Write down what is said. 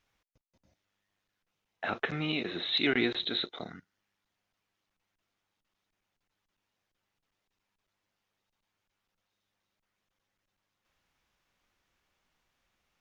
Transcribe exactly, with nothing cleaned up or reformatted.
Alchemy is a serious discipline.